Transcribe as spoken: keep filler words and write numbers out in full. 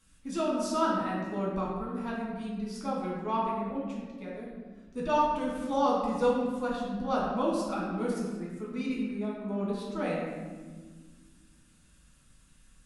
His own son and Lord Buckram having been discovered robbing an orchard together, the doctor flogged his own flesh and blood most unmercifully for leading the young lord astray.